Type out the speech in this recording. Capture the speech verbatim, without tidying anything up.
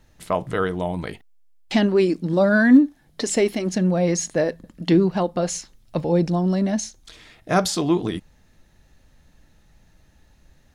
felt very lonely. Can we learn to say things in ways that do help us avoid loneliness? Absolutely.